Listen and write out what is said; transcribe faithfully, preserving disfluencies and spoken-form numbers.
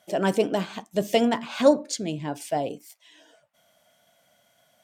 And I think the, the thing that helped me have faith